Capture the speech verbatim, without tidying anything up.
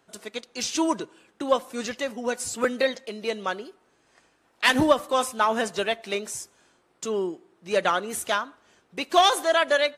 certificate issued to a fugitive who had swindled Indian money and who, of course, now has direct links to the Adani scam. Because there are direct